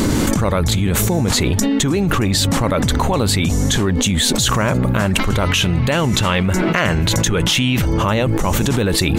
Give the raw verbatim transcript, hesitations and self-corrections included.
product uniformity, to increase product quality, to reduce scrap and production downtime, and to achieve higher profitability.